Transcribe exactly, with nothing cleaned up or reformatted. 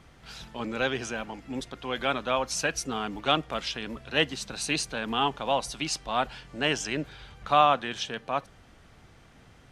Un revīzijā mums par to ir gana daudz secinājumu, gan par šīm reģistra sistēmām, ka valsts vispār nezin, kādi ir šie pat